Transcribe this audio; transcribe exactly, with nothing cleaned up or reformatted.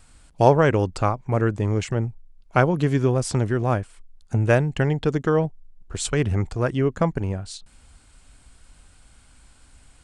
"All right, old top," muttered the Englishman. "I will give you the lesson of your life," and then, turning to the girl, persuade him to let you accompany us.